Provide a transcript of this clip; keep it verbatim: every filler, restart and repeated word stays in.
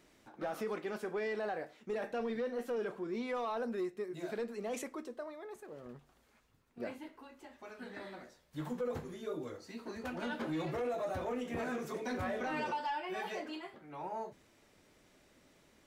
Ya, sí, porque no se puede la larga. Mira, está muy bien eso de los judíos, hablan de dif diferentes... Y nadie se escucha, está muy bien eso, weón. Nadie se escucha. Fuera de la mesa. Yo compro los judíos, weón. Sí, judíos compraron. Y compraron la Patagonia y quieren hacer un segundo. ¿Pero la Patagonia es Argentina? No.